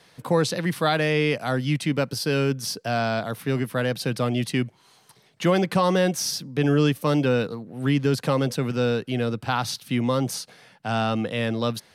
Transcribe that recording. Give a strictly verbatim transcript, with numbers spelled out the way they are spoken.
Of course, every Friday, our YouTube episodes, uh, our Feel Good Friday episodes on YouTube. Join the comments. Been really fun to read those comments over the, you know, the past few months, um, and love